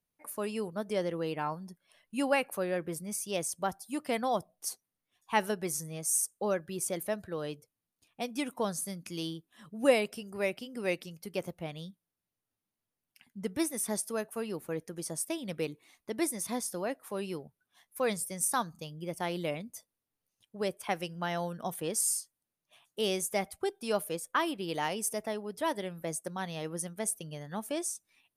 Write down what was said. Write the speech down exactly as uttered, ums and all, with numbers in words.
for you, not the other way around. You work for your business, yes, but you cannot have a business or be self employed and you're constantly working, working, working to get a penny. The business has to work for you for it to be sustainable. The business has to work for you. For instance, something that I learned with having my own office is that with the office, I realized that I would rather invest the money I was investing in an office